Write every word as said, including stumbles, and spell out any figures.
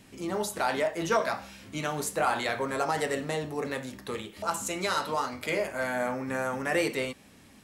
in Australia e gioca in Australia con la maglia del Melbourne Victory. Ha segnato anche eh, un, una rete